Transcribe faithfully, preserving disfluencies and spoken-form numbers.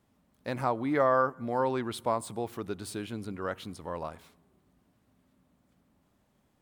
and how we are morally responsible for the decisions and directions of our life.